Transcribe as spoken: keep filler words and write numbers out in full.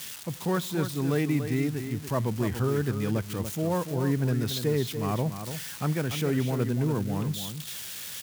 Of course, there's the Lady D that you've probably heard in the Electro four or even in the stage model. I'm going to show you one of the newer ones.